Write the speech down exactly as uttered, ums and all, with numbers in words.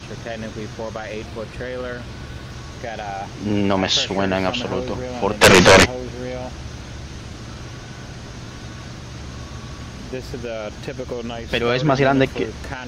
So technically four by eight foot trailer. Got a no me suena en absoluto. Por territorio. Pero es más grande que